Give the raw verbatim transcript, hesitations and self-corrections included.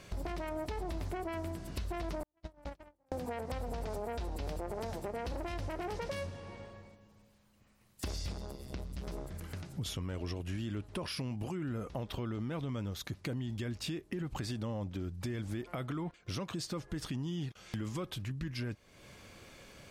Au sommaire aujourd'hui, le torchon brûle entre le maire de Manosque, Camille Galtier, et le président de D L V Agglo, Jean-Christophe Petrini, le vote du budget.